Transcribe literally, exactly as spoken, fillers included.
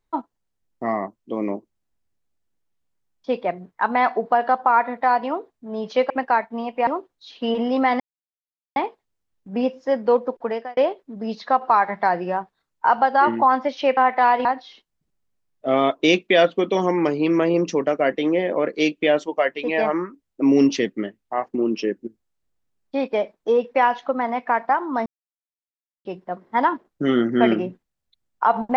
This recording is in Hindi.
हाँ दोनों। ठीक है, अब मैं ऊपर का पार्ट हटा रही हूँ, नीचे का मैं काटनी है प्याज, छील ली मैंने, बीच से दो टुकड़े करे, बीच का पार्ट हटा दिया। अब बताओ हम्म। कौन से शेप हटा रही है आज। अ, एक प्याज को तो हम महीन महीन छोटा काटेंगे और एक प्याज को काटेंगे ठीक है, हम मून शेप में, हाफ मून शेप में। ठीक है, एक प्याज को मैंने काटा महीन एकदम, है ना, हम्म कट हम्म। गई। अब